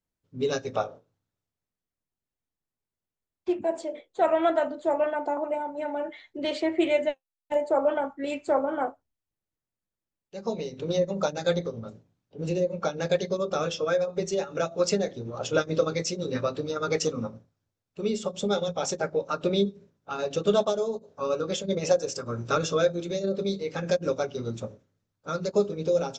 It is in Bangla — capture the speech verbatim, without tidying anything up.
মিলাতে পারো। ঠিক আছে, চলো না দাদু, চলো না তাহলে আমি আমার দেশে ফিরে যাই, চলো না প্লিজ, চলো না। দেখো মেয়ে, তুমি এরকম কান্নাকাটি করো না। তুমি যদি এরকম কান্নাকাটি করো তাহলে সবাই ভাববে যে আমরা অচেনা কেউ, আসলে আমি তোমাকে চিনি না বা তুমি আমাকে চেনো না। তুমি সবসময় আমার পাশে থাকো, আর তুমি আহ, যতটা পারো আহ, লোকের সঙ্গে মেশার চেষ্টা করো, তাহলে সবাই বুঝবে যে তুমি এখানকার লোকাল কেউ একজন। কারণ দেখো, তুমি তো রাজ